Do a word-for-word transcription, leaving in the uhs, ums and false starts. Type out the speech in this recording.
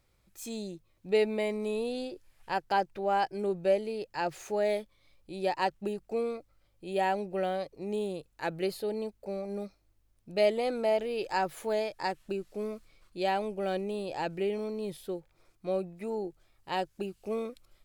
Ti bemeni akatua nobeli afue ya akpikun ya nglan ni ableso ni kunu belen meri afue akpikun ya nglan ni ablenu ni so moju akpikun